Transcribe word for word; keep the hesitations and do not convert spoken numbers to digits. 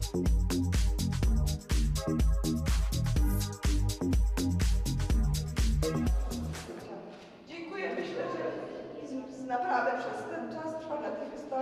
Dziękuję, myślę, że naprawdę przez ten czas trwania tej wystawy